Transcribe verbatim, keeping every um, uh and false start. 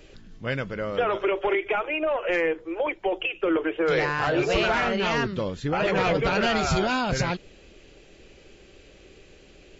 Bueno, pero... Claro, pero por el camino, eh, muy poquito es lo que se ve. Claro, si va en auto, si va en auto, a ver, si va a salir...